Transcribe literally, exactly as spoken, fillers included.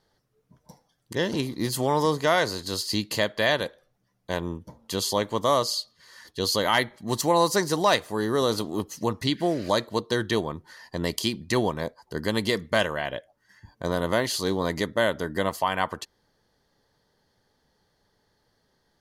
Yeah, he, he's one of those guys that just, he kept at it. And just like with us, just like I, it's one of those things in life where you realize that when people like what they're doing and they keep doing it, they're going to get better at it. And then eventually when they get better, they're going to find opportunity.